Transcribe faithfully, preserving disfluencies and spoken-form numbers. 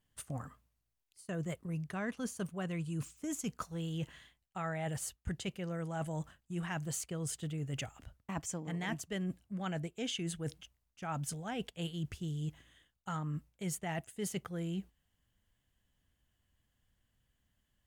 form, so that regardless of whether you physically are at a particular level, you have the skills to do the job. Absolutely. And that's been one of the issues with jobs like A E P, um, is that physically